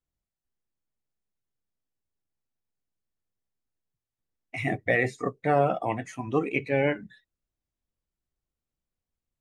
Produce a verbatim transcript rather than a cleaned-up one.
হ্যাঁ, প্যারিস রোডটা অনেক সুন্দর এটার।